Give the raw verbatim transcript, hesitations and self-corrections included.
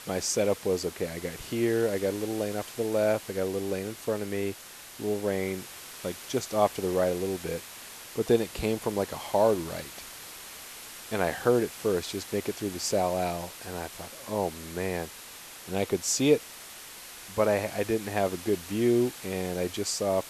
my setup was, okay, I got here, I got a little lane off to the left, I got a little lane in front of me, a little lane, like just off to the right a little bit. But then it came from like a hard right. And I heard it first, just make it through the Sal Al, and I thought, oh man. And I could see it, but I, I didn't have a good view, and I just saw